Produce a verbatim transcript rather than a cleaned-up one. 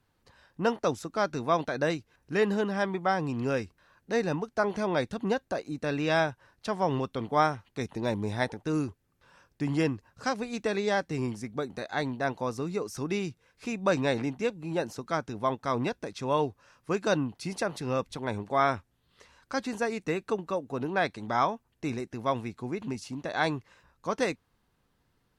nâng tổng số ca tử vong tại đây lên hơn hai mươi ba nghìn người. Đây là mức tăng theo ngày thấp nhất tại Italia trong vòng một tuần qua kể từ ngày mười hai tháng tư. Tuy nhiên, khác với Italia, tình hình dịch bệnh tại Anh đang có dấu hiệu xấu đi khi bảy ngày liên tiếp ghi nhận số ca tử vong cao nhất tại châu Âu với gần chín trăm trường hợp trong ngày hôm qua. Các chuyên gia y tế công cộng của nước này cảnh báo tỷ lệ tử vong vì covid mười chín tại Anh có thể